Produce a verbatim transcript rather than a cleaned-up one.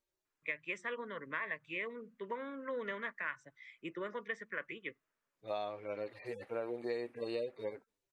Que aquí es algo normal, aquí es un, tú vas un lunes a una casa y tú vas a encontrar ese platillo. Wow, claro que sí, espero algún día irte allá y poder